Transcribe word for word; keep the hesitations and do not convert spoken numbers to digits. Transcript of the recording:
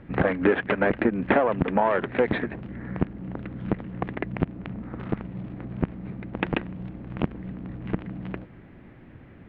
Thing disconnected, and tell them tomorrow to fix it.